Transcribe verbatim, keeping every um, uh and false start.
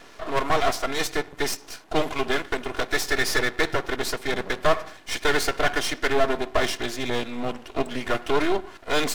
Normal, asta nu este test concludent, pentru că testele se repetă, trebuie să fie repetat și trebuie să treacă și perioada de paisprezece zile în mod obligatoriu.